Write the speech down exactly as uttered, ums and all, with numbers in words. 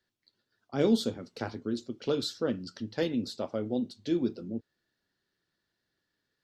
I also have categories for close friends containing stuff I want to do with them or